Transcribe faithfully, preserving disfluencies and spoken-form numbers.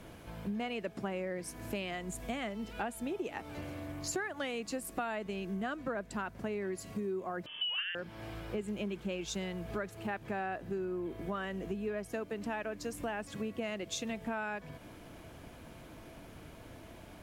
many of the players, fans, and us media. Certainly, just by the number of top players who are here is an indication. Brooks Koepka, who won the U S Open title just last weekend at Shinnecock,